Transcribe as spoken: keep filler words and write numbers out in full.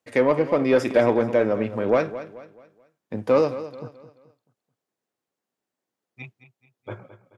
Es que vos respondido si te has dado cuenta de lo mismo igual. En todo.